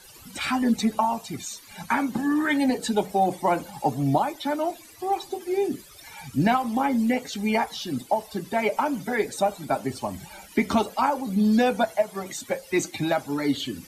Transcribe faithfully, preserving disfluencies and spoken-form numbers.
talented artists and bringing it to the forefront of my channel for us to view. Now, my next reactions of today, I'm very excited about this one because I would never ever expect this collaboration